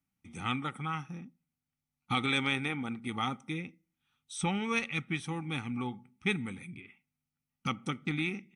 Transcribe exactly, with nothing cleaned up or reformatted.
ध्यान रखना है। अगले महीने मन की बात के सौवें एपिसोड में हम लोग फिर मिलेंगे। तब तक के लिए